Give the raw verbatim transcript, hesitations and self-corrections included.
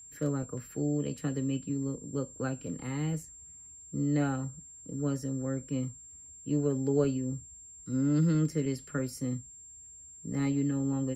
feel like a fool. They tried to make you look, look like an ass. No, it wasn't working. You were loyal mm-hmm, to this person. Now you're no longer